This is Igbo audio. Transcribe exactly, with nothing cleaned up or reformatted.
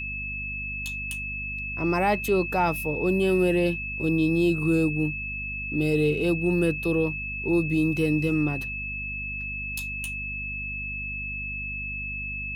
Amarachi Okafor, onye nwere onyinye ịgụ egwu, mere egwu metụrụ obi ndị ndị mmadụ.